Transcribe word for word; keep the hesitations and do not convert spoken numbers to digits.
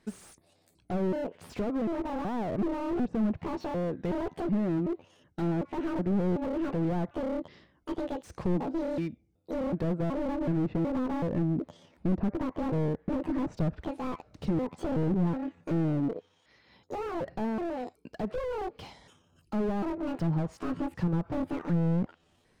are struggling a lot. There's so much pressure they have to him. Uh, how to behave, how to react. I think it's cool that he does that animation and we talk about the other mental health stuff because that came up too. Yeah. Um, yeah, uh, I feel like a lot of mental health stuff has come up recently.